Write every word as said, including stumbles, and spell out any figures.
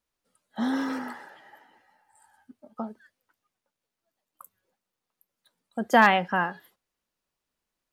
ก็ เข้าใจค่ะ